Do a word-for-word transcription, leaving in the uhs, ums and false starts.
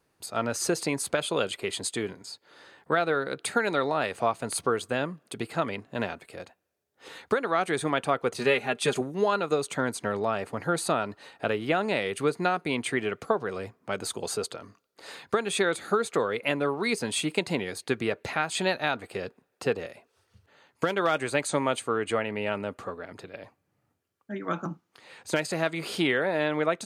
on assisting special education students. Rather, a turn in their life often spurs them to becoming an advocate. Brenda Rogers, whom I talk with today, had just one of those turns in her life when her son, at a young age, was not being treated appropriately by the school system. Brenda shares her story and the reason she continues to be a passionate advocate today. Brenda Rogers, thanks so much for joining me on the program today. Oh, you're welcome. It's nice to have you here, and we'd like to